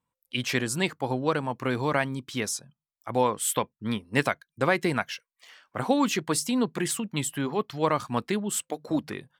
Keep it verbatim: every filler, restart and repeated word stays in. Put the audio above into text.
І через них поговоримо про його ранні п'єси. Або, стоп, ні, не так, давайте інакше. Враховуючи постійну присутність у його творах мотиву спокути,